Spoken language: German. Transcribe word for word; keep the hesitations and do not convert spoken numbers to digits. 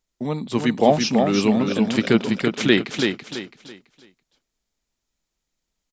sowie Branchenlösungen entwickelt und gepflegt.